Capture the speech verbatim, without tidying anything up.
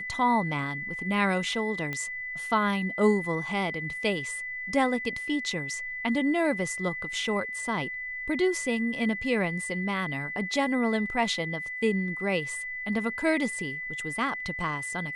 A tall man with narrow shoulders, a fine oval head and face, delicate features, and a nervous look of short sight, producing in appearance and manner a general impression of thin grace and of a courtesy which was apt to pass unexpected.